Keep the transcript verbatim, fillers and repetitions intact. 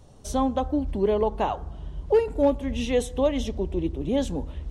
da cultura local. O encontro de gestores de cultura e turismo